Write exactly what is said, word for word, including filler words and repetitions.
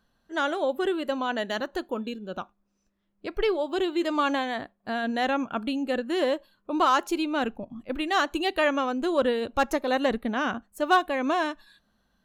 நாளும் ஒவ்வொரு விதமான நிறத்தை கொண்டிருந்ததாம். எப்படி ஒவ்வொரு விதமான நிறம் அப்படிங்கிறது ரொம்ப ஆச்சரியமாக இருக்கும். எப்படின்னா திங்கக்கிழமை வந்து ஒரு பச்சை கலரில் இருக்குன்னா செவ்வாய்க்கிழமை